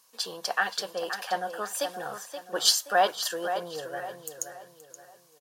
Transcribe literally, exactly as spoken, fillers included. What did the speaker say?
to activate chemical signals which spread through the neuron.